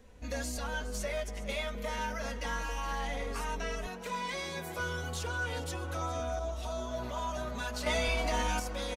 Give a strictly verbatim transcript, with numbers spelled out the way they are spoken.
The sun sets in paradise. I'm at a payphone trying to go home. All of my chain ass